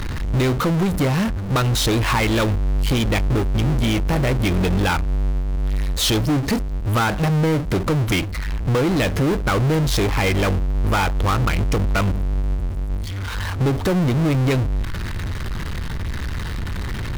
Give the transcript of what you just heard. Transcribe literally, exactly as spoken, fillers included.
đều không quý giá bằng sự hài lòng khi đạt được những gì ta đã dự định làm. Sự vui thích và đam mê từ công việc mới là thứ tạo nên sự hài lòng và thỏa mãn trong tâm. Một trong những nguyên nhân